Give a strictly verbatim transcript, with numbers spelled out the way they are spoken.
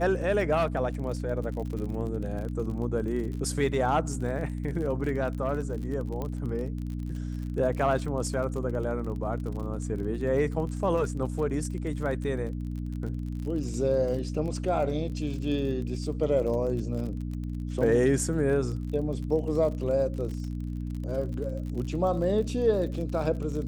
É, é legal aquela atmosfera da Copa do Mundo, né? Todo mundo ali, os feriados, né? Obrigatórios ali, é bom também. É aquela atmosfera, toda a galera no bar tomando uma cerveja. E aí, como tu falou, se não for isso, o que, que a gente vai ter, né? Pois é, estamos carentes de, de super-heróis, né? Somos, é isso mesmo. Temos poucos atletas. É, ultimamente, quem está representando